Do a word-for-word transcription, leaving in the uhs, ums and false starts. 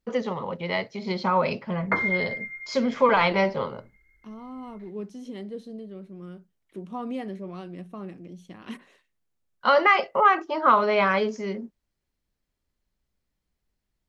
这种的，我觉得就是稍微可能就是吃不出来那种的。啊，我之前就是那种什么煮泡面的时候往里面放两根虾。哦，那哇挺好的呀，意思